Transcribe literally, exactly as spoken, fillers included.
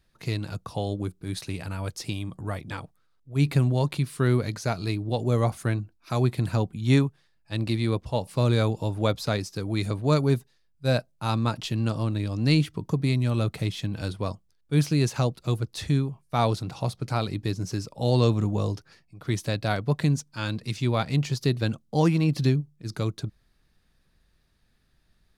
in a call with Boostly and our team right now. We can walk you through exactly what we're offering, how we can help you, and give you a portfolio of websites that we have worked with that are matching not only your niche, but could be in your location as well. Boostly has helped over two thousand hospitality businesses all over the world increase their direct bookings. And if you are interested, then all you need to do is go to